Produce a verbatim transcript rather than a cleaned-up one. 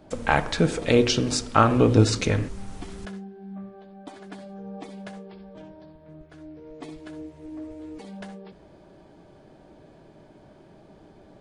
Active agents under the skin.